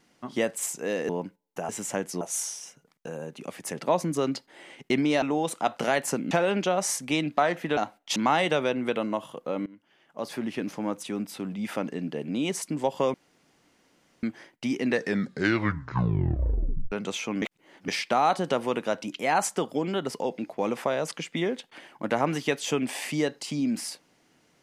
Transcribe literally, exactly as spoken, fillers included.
Jetzt äh, so, da ist es halt so, dass äh, die offiziell draußen sind. Im Meer los, ab dreizehnten Challengers gehen bald wieder nach Chiang Mai. Da werden wir dann noch ähm, ausführliche Informationen zu liefern in der nächsten Woche. Die in der M L-Region sind das schon gestartet. Da wurde gerade die erste Runde des Open Qualifiers gespielt. Und da haben sich jetzt schon vier Teams